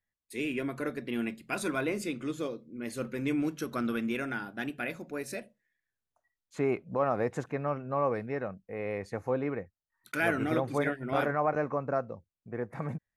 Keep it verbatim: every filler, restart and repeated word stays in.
Sí, yo me acuerdo que tenía un equipazo el Valencia, incluso me sorprendió mucho cuando vendieron a Dani Parejo, ¿puede ser? Sí, bueno, de hecho es que no, no lo vendieron, eh, se fue libre. Lo Claro, que no lo hicieron fue quisieron no renovar. renovarle el contrato directamente.